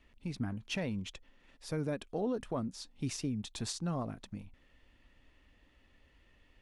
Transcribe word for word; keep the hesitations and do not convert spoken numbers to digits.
His manner changed, so that all at once he seemed to snarl at me.